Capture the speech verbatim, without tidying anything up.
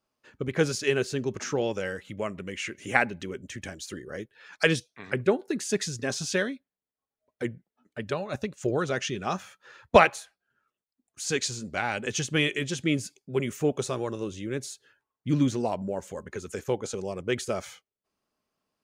But because it's in a single patrol there, he wanted to make sure he had to do it in two times three, right? I just, mm-hmm. I don't think six is necessary. I, I don't, I think four is actually enough, but six isn't bad. It just mean, it just means when you focus on one of those units, you lose a lot more for it, because if they focus on a lot of big stuff,